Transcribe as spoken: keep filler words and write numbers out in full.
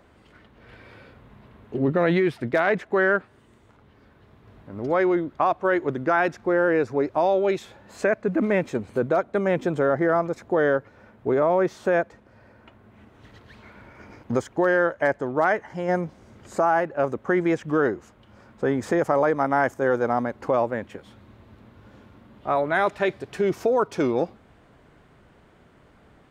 We're going to use the guide square. And the way we operate with the guide square is we always set the dimensions. The duct dimensions are here on the square. We always set the square at the right hand side of the previous groove. So you can see if I lay my knife there that I'm at twelve inches. I'll now take the two four tool